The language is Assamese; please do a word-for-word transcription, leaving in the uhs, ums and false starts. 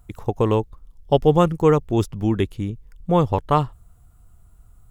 নাগৰিকসকলক অপমান কৰা পষ্টবোৰ দেখি মই হতাশ।